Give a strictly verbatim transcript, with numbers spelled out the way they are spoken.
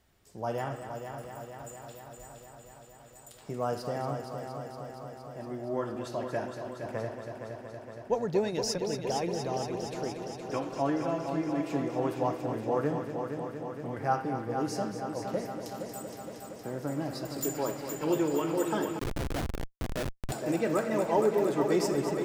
Lie down. He lies down, and we reward him just like that. Okay? What we're doing is simply guiding the dog with a treat. Don't call your dog to you. Make sure you always walk and reward him. When we're happy, we release him. Okay. Very, very nice. That's a good boy. And we'll do it one more time. And again, right now, all we're doing is we're basically